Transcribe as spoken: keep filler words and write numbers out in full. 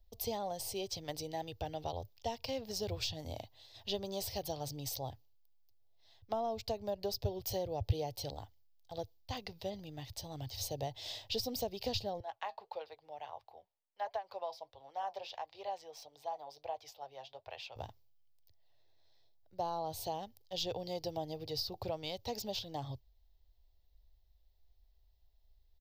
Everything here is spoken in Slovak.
sociálne siete medzi nami panovalo také vzrušenie, že mi neschádzala zmysle. Mala už takmer dospelú dcéru a priateľa, ale tak veľmi ma chcela mať v sebe, že som sa vykašľal na akúkoľvek morálku. Natankoval som plnú nádrž a vyrazil som za ňou z Bratislavy až do Prešova. Bála sa, že u nej doma nebude súkromie, tak sme šli na hotel.